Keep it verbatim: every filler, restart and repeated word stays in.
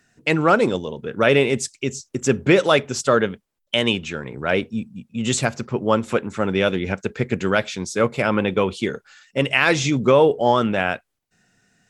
and running a little bit, right? And it's it's it's a bit like the start of any journey, right? You you just have to put one foot in front of the other. You have to pick a direction, say, okay, I'm going to go here. And as you go on that